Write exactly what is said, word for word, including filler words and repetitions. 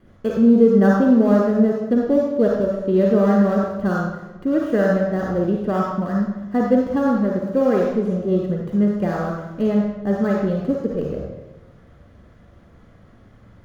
It needed nothing more than this simple slip of Theodore North's tongue to assure him that Lady Throckmorton had been telling her the story of his engagement to Miss Gower, and, as might be anticipated,